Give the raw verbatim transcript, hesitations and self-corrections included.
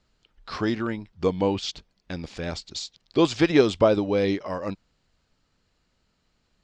cratering the most and the fastest. Those videos, by the way, are un